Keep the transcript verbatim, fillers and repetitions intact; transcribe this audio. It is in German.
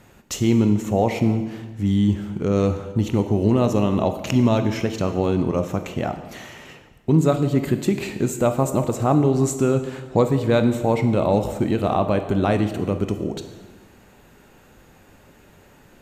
Themen forschen wie äh, nicht nur Corona, sondern auch Klima, Geschlechterrollen oder Verkehr. Unsachliche Kritik ist da fast noch das harmloseste. Häufig werden Forschende auch für ihre Arbeit beleidigt oder bedroht.